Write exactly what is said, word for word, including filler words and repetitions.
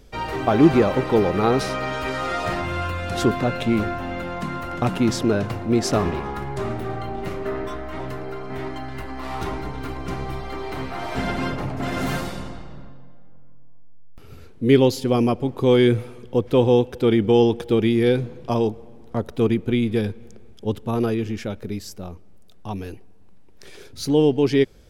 A ľudia okolo nás sú takí, akí sme my sami. Milosť vám a pokoj od toho, ktorý bol, ktorý je a, a ktorý príde, od Pána Ježiša Krista. Amen. Slovo Božie